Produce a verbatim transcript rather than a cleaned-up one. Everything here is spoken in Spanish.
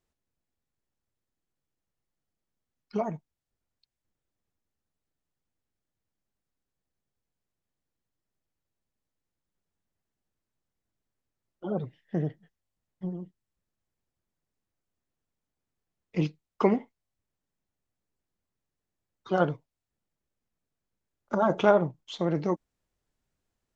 Claro. Claro. ¿El cómo? Claro. Ah, claro, sobre todo.